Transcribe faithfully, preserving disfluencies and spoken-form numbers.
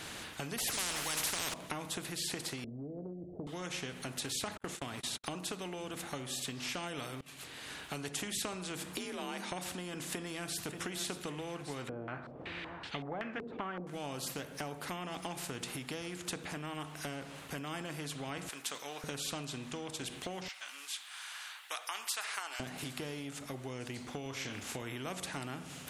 And this man went up out of his city yearly to worship and to sacrifice unto the Lord of hosts in Shiloh. And the two sons of Eli, Hophni and Phinehas, the priests of the Lord, were there. And when the time was that Elkanah offered, he gave to Peninnah, uh, Peninnah his wife and to all her sons and daughters portions. But unto Hannah he gave a worthy portion, for he loved Hannah,